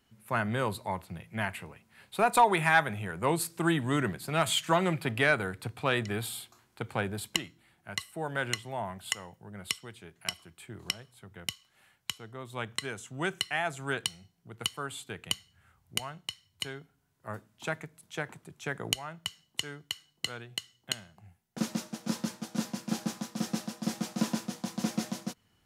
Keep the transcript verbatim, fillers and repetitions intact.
Flam mills alternate naturally. So that's all we have in here, those three rudiments. And I strung them together to play this, to play this beat. That's four measures long, so we're going to switch it after two, right? So, go, so it goes like this, with as written, with the first sticking. One, two, or check it, check it, check it. One, two, ready, and.